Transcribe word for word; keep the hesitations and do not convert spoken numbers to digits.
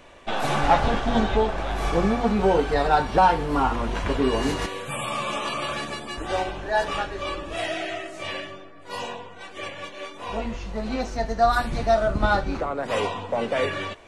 A quel punto ognuno di voi che avrà già in mano gli scatoloni dobbiamo creare una testina. Voi uscite lì e siete davanti ai carri armati.